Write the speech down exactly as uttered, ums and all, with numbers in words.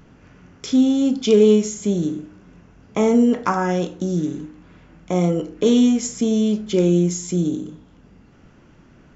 T J C, N I E, and A C J C.